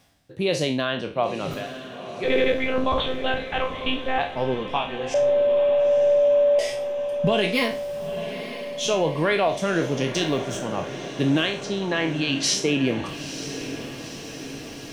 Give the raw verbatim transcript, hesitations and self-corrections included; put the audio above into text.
The P S A nines are probably not bad. three hundred bucks or less, I don't hate that. Although the population. But again, so a great alternative, which I did look this one up, the nineteen ninety-eight Stadium.